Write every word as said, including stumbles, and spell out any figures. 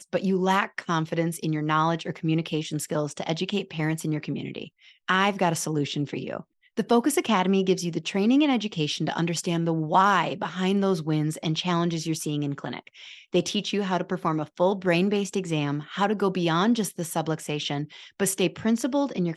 but you lack confidence in your knowledge or communication skills to educate parents in your community. I've got a solution for you. The Focus Academy gives you the training and education to understand the why behind those wins and challenges you're seeing in clinic. They teach you how to perform a full brain-based exam, how to go beyond just the subluxation, but stay principled in your